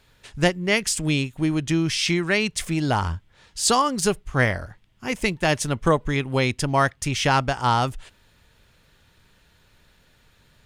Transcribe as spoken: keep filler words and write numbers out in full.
that next week we would do Shirei Tefillah, songs of prayer. I think that's an appropriate way to mark Tisha B'Av.